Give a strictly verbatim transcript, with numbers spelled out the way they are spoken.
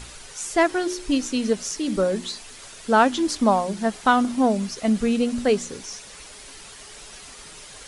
Several species of seabirds, large and small, have found homes and breeding places.